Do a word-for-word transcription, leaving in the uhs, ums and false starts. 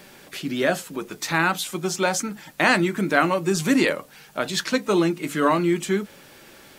P D F with the tabs for this lesson, and you can download this video. Uh, just click the link if you're on YouTube.